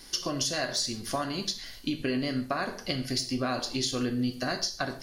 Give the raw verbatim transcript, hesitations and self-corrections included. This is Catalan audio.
concerts simfònics i prenem part en festivals i solemnitats artístiques.